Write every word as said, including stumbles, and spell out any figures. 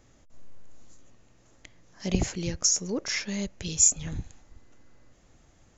рефлекс лучшая песня